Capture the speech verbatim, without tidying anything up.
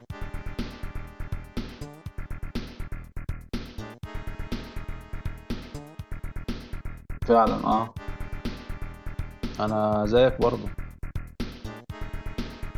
فعلا اه. انا زيك برضو.